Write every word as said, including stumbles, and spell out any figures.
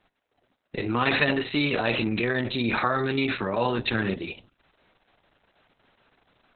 In my fantasy, I can guarantee harmony for all eternity.